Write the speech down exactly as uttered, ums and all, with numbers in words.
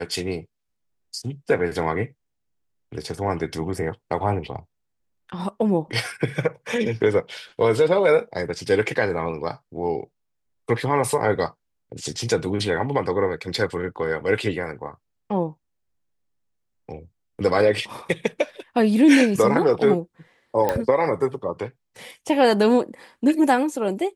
여친이 진짜 매정하게 근데 죄송한데 누구세요? 라고 하는 거야. 어, 어머. 그래서 어, 저 처음에는 아니 나 진짜 이렇게까지 나오는 거야? 뭐 그렇게 화났어? 아 그러니까 진- 진짜 누구시냐? 한 번만 더 그러면 경찰 부를 거예요. 막 이렇게 얘기하는 거야. 어. 어. 근데 만약에 아, 이런 일이 있었나? 너라면 어때? 어머. 어, 너라면 어땠을 것 같아? 잠깐, 나 너무, 너무 당황스러운데?